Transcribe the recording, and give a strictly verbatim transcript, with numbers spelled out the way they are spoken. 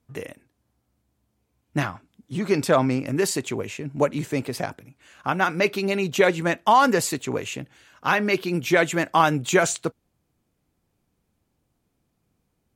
then. Now, you can tell me in this situation what you think is happening. I'm not making any judgment on this situation. I'm making judgment on just the